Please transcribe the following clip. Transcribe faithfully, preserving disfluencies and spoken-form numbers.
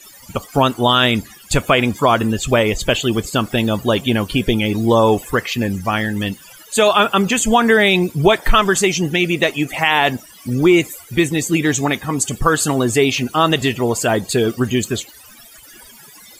the front line to fighting fraud in this way, especially with something of like, you know, keeping a low friction environment. So I'm just wondering what conversations maybe that you've had with business leaders when it comes to personalization on the digital side to reduce this.